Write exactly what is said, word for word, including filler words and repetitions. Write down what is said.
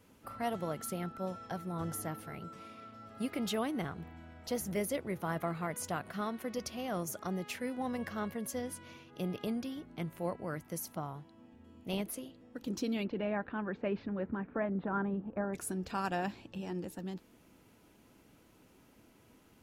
Incredible example of long-suffering. You can join them. Just visit revive our hearts dot com for details on the True Woman conferences in Indy and Fort Worth this fall. Nancy? We're continuing today our conversation with my friend Joni Eareckson Tada, and as I mentioned,